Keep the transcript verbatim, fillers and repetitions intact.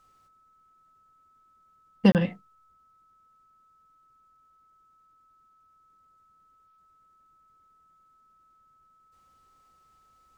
C'est vrai.